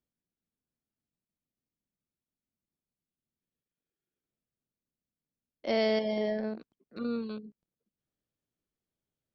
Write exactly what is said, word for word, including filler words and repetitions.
آه، مم.